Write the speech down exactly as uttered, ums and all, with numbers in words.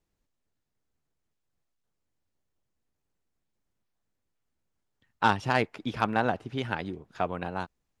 อ่าใช่อีกคำนั้นแหละที่พี่หาอยู่คาโบนาร่า